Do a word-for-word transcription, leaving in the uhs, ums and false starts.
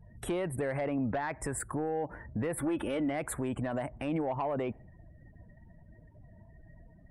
kids, they're heading back to school this week and next week. Now, the annual holiday